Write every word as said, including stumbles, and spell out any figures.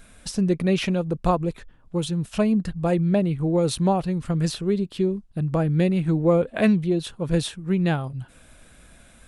The indignation of the public was inflamed by many who were smarting from his ridicule and by many who were envious of his renown.